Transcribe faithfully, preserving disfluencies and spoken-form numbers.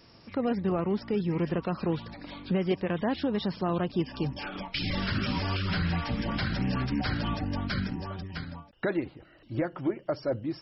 з беларускай Юры Дракахруст. Вядзе перадачу Вячаслаў Ракіцкі. Коллеги, як вы асабіста